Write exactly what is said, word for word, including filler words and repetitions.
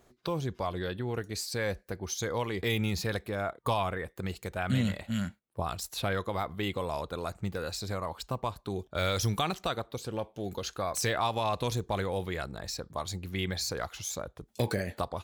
tosi paljon ja juurikin se, että kun se oli ei niin selkeä kaari, että mihinkä tämä mm, menee. Mm. Vaan sitten sai joka vähän viikolla otella, että mitä tässä seuraavaksi tapahtuu. Öö, sun kannattaa katsoa sen loppuun, koska se avaa tosi paljon ovia näissä, varsinkin viimeisessä jaksossa, että okay. tapahtuu